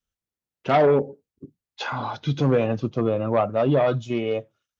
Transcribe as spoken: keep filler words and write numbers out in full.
Ciao, ciao, tutto bene, tutto bene. Guarda, io oggi